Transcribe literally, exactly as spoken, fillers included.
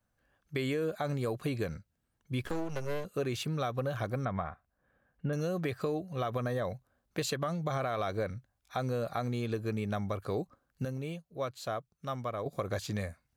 बेयो आंनियाव फैगोन, बिखौ नोङो ओरैसिम लाबोनो हागोन नामा? नोङो बेखौ लाबोनायाव बेसेबां भारा लागोन? आङो आंनि लोगोनि नाम्बारखौ नोंनि वाट्साप नाम्बाराव हरगासिनो।